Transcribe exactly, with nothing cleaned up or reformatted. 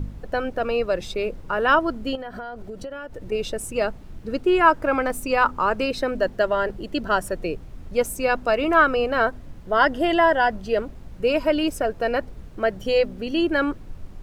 शतं तमे वर्षे अलावुद्दीनः गुजरात् देशस्य द्वितीयाक्रमणस्य आदेशं दत्तवान् इति भासते, यस्य परिणामेन वाघेला राज्यं देहली सल्तनत् मध्ये विलीनम्